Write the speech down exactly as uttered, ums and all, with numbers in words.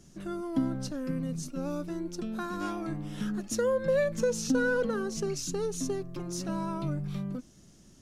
Who won't turn its love into power? I don't mean to sound narcissistic and sour, but